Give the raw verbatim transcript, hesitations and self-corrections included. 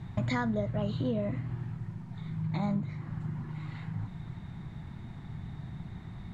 my tablet right here, and